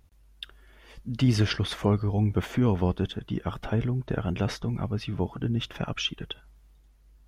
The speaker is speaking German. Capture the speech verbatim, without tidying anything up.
Diese Schlussfolgerung befürwortete die Erteilung der Entlastung, aber sie wurde nicht verabschiedet.